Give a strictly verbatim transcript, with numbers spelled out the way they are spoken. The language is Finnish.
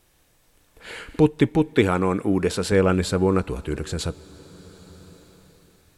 Putti Puttihan on Uudessa-Seelannissa vuonna tuhatyhdeksänsataa